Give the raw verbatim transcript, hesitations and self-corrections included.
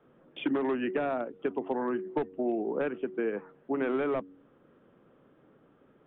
σημειολογικά και το φορολογικό που έρχεται, που είναι λέλα